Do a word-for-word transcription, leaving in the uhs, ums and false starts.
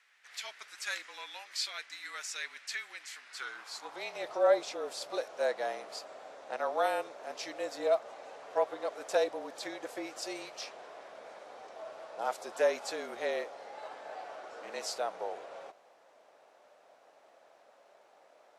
Top of the table alongside the U S A with two wins from two. Slovenia, Croatia have split their games, and Iran and Tunisia propping up the table with two defeats each after day two here in Istanbul.